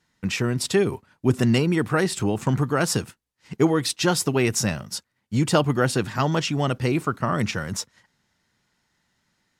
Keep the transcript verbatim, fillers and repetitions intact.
Insurance too, with the Name Your Price tool from Progressive. It works just the way it sounds. You tell Progressive how much you want to pay for car insurance.